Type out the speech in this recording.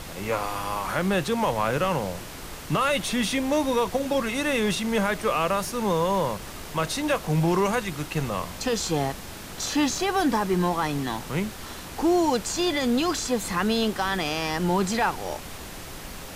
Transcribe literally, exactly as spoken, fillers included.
이야, 할매 정말 와 이라노. 나이 칠십 먹어가 공부를 이래 열심히 할 줄 알았으면 마 진짜 공부를 하지 그렇겠나. 칠십. 칠십은 답이 뭐가 있노? 어이? 구, 칠은 육십삼이니까네 뭐지라고.